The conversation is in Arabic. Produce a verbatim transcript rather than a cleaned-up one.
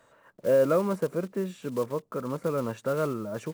آه، لو ما سافرتش بفكر مثلا اشتغل اشوف